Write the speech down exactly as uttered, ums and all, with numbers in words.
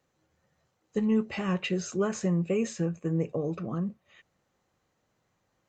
The new patch is less invasive than the old one.